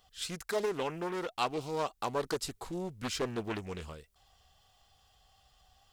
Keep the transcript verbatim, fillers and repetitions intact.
শীতকালে লন্ডনের আবহাওয়া আমার কাছে খুব বিষণ্ণ বলে মনে হয়।